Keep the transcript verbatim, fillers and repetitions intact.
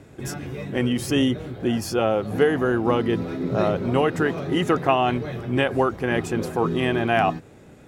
And you see these uh, very, very rugged uh, Neutrik EtherCon network connections for in and out.